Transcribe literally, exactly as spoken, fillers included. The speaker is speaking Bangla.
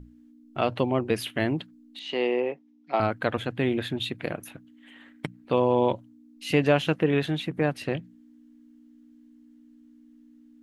আ তোমার বেস্ট ফ্রেন্ড সে আ কারো সাথে রিলেশনশিপে আছে। তো সে যার সাথে রিলেশনশিপে আছে